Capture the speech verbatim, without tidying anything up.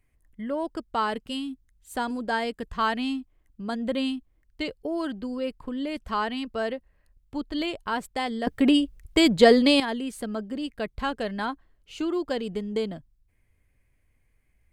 लोक पार्कें, सामुदायक थाह्‌रें, मंदरें ते होर दुए खु'ल्ले थाह्‌रें पर पुतले आस्तै लकड़ी ते जलने आह्‌ली समग्गरी कट्ठा करना शुरू करी दिंदे न।